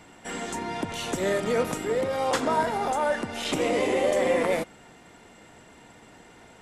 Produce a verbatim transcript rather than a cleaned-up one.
Can you feel my heart kick?